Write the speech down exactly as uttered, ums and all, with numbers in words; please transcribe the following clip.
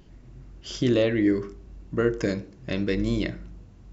Hilario Berton and Bina